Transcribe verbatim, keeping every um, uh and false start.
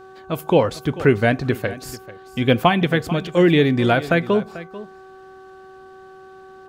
Of course, to prevent defects. You can find defects much earlier in the life cycle.